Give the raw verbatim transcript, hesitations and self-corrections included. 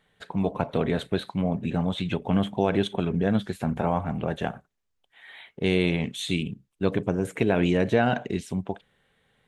convocatorias, pues como digamos, si yo conozco varios colombianos que están trabajando allá. Eh, sí, lo que pasa es que la vida allá es un poco